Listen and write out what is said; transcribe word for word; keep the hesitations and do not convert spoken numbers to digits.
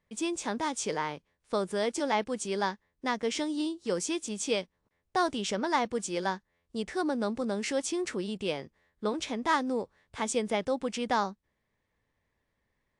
间强大起来，否则就来不及了。那个声音有些急切，到底什么来不及了？你特么能不能说清楚一点？龙尘大怒，他现在都不知道